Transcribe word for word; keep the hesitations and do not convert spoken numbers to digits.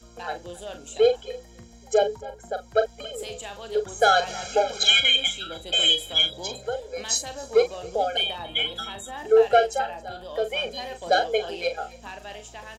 برگزار می شود. سید جواد قطب مدیر شیلات گلستان گفت مصب گرگان به دریای خزر برای تردد آسان‌تر قایق‌های پرورش دهنده